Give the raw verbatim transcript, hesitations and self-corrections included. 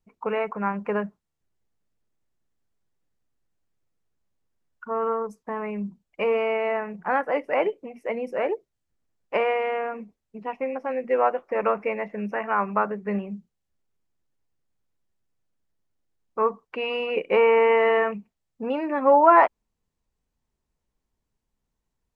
الكلية يكون عن كده. خلاص تمام. إيه انا اسألك سؤال انت تسأليني سؤال. إيه مش عارفين مثلا ندي بعض اختيارات يعني عشان نسهل عن بعض الدنيا. اوكي. إيه مين هو